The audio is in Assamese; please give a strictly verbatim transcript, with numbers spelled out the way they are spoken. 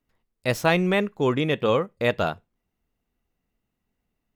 এছাইনমেণ্ট ক'ৰ্ডিনেটৰ এটা